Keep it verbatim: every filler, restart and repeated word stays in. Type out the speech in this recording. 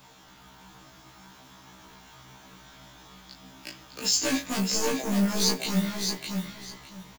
Поставь подборку музыки, музыки.